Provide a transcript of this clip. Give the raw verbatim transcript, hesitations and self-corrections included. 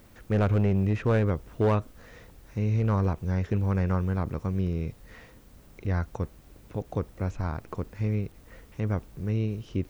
เมลาโทนินที่ช่วยแบบพวกให้ให้นอนหลับง่ายขึ้นเพราะในนอนไม่หลับแล้วก็มียากดพวกกดประสาทกดให้ให้แบบไม่คิด